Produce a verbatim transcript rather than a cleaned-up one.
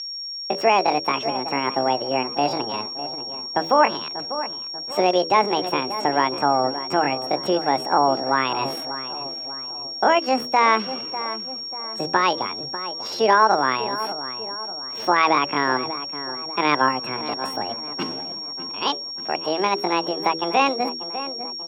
it's rare that it's actually going to turn out the way that you're envisioning it beforehand. So maybe it does make sense to run to- towards the toothless old lioness. Or just, uh, just buy a gun, shoot all the lions, fly back home, and have a hard time getting to sleep. Alright, fourteen minutes and nineteen seconds in.